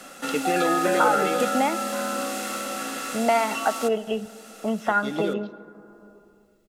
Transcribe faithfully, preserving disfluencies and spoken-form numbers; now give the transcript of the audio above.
कितने लोगों के लिए बना रही हो? कितने? मैं अकेली इंसान के लिए।